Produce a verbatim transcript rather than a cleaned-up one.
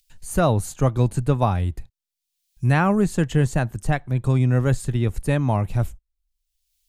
cells struggle to divide. Now researchers at the Technical University of Denmark have